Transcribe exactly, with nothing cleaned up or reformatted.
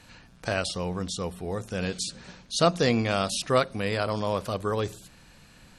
Passover and so forth. And it's something uh, struck me. I don't know if I've really